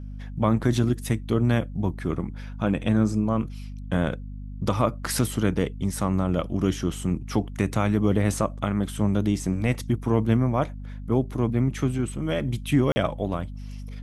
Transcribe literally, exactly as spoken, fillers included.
bankacılık sektörüne bakıyorum. Hani en azından e, daha kısa sürede insanlarla uğraşıyorsun. Çok detaylı böyle hesap vermek zorunda değilsin. Net bir problemi var ve o problemi çözüyorsun ve bitiyor ya olay.